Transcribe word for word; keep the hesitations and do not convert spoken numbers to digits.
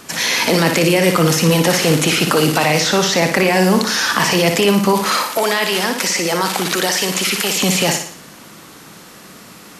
en materia de conocimiento científico, y para eso se ha creado hace ya tiempo un área que se llama Cultura Científica y Ciencias